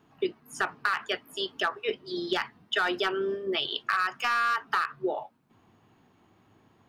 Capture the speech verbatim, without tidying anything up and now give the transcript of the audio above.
月十八日至九月二日，在印尼雅加達和